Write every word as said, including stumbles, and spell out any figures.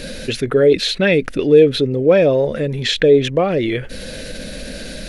There's the great snake that lives in the well, and he stays by you.